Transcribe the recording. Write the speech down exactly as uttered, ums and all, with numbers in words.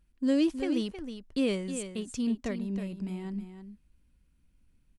Louis Philippe is eighteen thirty made man.